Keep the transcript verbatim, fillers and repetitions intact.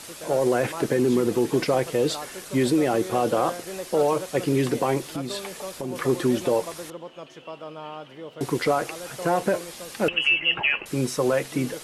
or left, depending where the vocal track is, using the iPad app, or I can use the bank keys on the Pro Tools dock. Vocal track, I tap it, and selected